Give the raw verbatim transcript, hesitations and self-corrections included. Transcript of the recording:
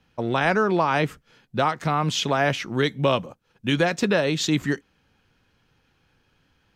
ladderlife.com slash Rick Bubba. Do that today. See if you're